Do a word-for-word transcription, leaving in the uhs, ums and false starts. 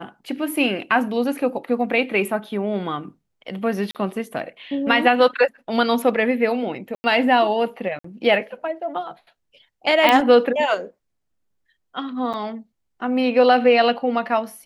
Tipo assim, as blusas que eu, co- porque eu comprei três, só que uma, depois eu te conto essa história. Mas Uhum. as outras, uma não sobreviveu muito. Mas a outra, e era capaz de eu amar. Era de As outras, manhã. aham. Amiga, eu lavei ela com uma calcinha.